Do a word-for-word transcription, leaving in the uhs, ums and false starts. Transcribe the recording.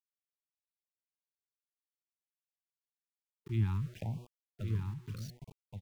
Ja, klar. Also, Ja, das klar.